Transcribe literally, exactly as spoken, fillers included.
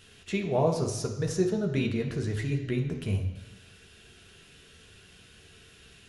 She was as submissive and obedient as if he had been the king.